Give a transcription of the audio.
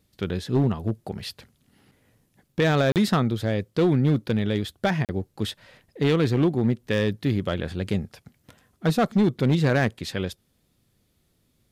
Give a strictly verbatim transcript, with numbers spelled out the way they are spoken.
õuna kukkumist. Peale lisanduse, et õun Newtonile just pähe kukkus, ei ole see lugu mitte tühipaljas legend. Isaac Newton ise rääkis sellest